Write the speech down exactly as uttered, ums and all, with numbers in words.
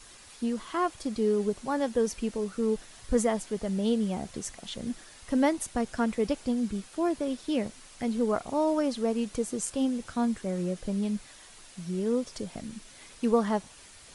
you have to do with one of those people who, possessed with a mania of discussion, commence by contradicting before they hear, and who are always ready to sustain the contrary opinion, yield to him. You will have